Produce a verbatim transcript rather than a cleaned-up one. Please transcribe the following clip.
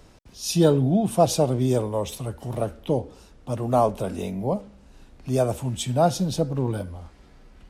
Si algú fa servir el nostre corrector per una altra llengua, li ha de funcionar sense problema.